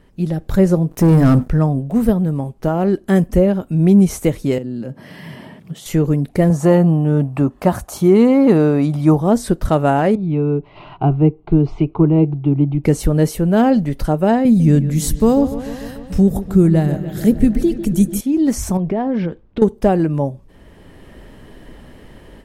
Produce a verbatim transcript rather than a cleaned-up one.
Il a présenté un plan gouvernemental interministériel. Sur une quinzaine de quartiers, euh, il y aura ce travail euh, avec ses collègues de l'éducation nationale, du travail, euh, du sport, pour que la République, dit-il, s'engage totalement.